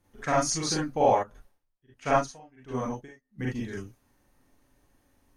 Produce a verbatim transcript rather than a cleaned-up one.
the translucent pot is transformed into an opaque material.